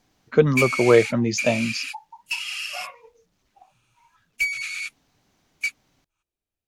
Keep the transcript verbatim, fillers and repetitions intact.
Couldn't look away from these things.